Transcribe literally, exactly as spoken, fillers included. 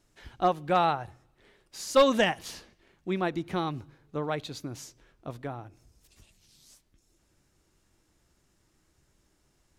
of God, so that we might become the righteousness of God.